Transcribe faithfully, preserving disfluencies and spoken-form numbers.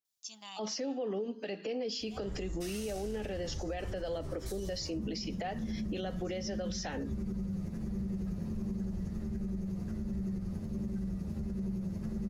El seu volum pretén així contribuir a una redescoberta de la profunda simplicitat i la puresa del sant.